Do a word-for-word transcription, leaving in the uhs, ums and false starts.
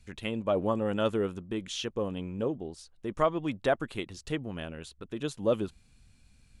entertained by one or another of the big ship-owning nobles. They probably deprecate his table manners, but they just love his